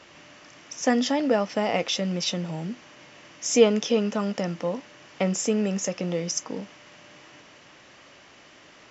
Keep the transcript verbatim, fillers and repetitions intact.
Sunshine Welfare Action Mission Home, Sian Keng Tong Temple, and Xinmin Secondary School.